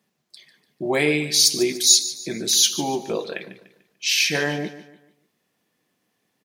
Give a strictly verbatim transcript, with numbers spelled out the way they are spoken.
Wei sleeps in the school building, sharing